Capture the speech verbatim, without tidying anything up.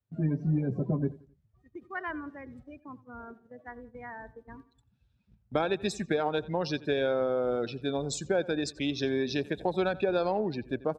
C'était quoi la mentalité quand euh, vous êtes arrivé à Pékin? Ben, elle était super, honnêtement, j'étais euh, j'étais dans un super état d'esprit. J'ai fait trois Olympiades avant où j'étais pas